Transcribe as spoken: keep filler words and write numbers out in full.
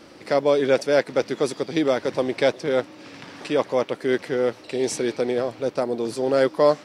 Illetve elkövettük azokat a hibákat, amiket ki akartak ők kényszeríteni a letámadó zónájukkal.